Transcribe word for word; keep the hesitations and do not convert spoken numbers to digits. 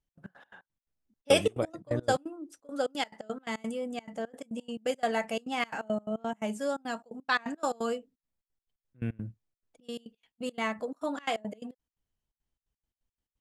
Kiểu Thế như thì vậy cũng cũng nên giống cũng giống nhà tớ mà, như nhà tớ thì thì bây giờ là cái nhà ở Hải Dương là cũng bán rồi. Ừm. Thì vì là cũng không ai ở đấy nữa.